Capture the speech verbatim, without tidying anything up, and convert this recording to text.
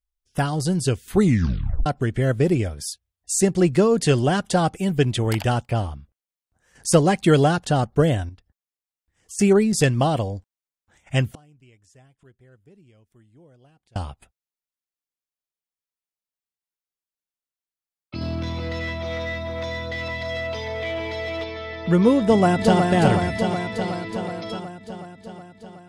thousands of free laptop repair videos. Simply go to laptop inventory dot com. Select your laptop brand, series, and model, and find the exact repair video for your laptop. Remove the laptop battery.